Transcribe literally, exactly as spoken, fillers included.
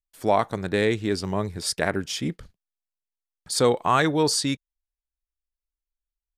flock on the day he is among his scattered sheep. So I will seek